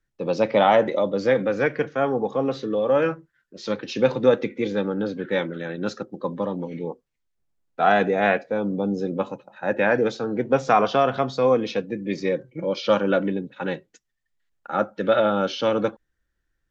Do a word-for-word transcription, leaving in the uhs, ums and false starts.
كنت بذاكر عادي، اه بذا- بذاكر فاهم وبخلص اللي ورايا. بس ما كنتش باخد وقت كتير زي ما الناس بتعمل، يعني الناس كانت مكبرة الموضوع. عادي قاعد فاهم، بنزل باخد حياتي عادي. بس انا جيت بس على شهر خمسة هو اللي شديت بزيادة، اللي هو الشهر اللي قبل الامتحانات. قعدت بقى الشهر ده